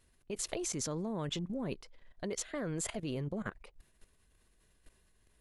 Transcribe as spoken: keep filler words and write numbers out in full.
Its faces are large and white, and its hands heavy and black.